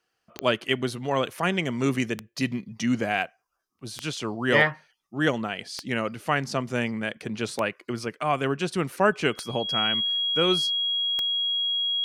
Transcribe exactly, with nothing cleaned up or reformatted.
like it was more like finding a movie that didn't do that was just a real, yeah. real nice, you know, to find something that can just like, it was like, oh, they were just doing fart jokes the whole time. Those